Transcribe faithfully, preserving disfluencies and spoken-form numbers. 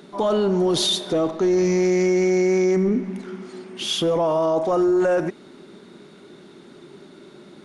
المستقيم صراط الذين